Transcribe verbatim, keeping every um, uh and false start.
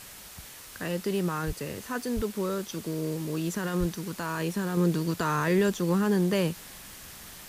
그러니까 애들이 막 이제 사진도 보여주고 뭐 이 사람은 누구다 이 사람은 누구다 알려주고 하는데